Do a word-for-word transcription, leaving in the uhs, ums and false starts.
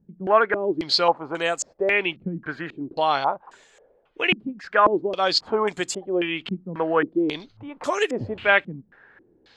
kicked a lot of goals himself as an outstanding key position player. When he kicks goals like those two in particular that he kicked on the weekend, you kind of just sit back and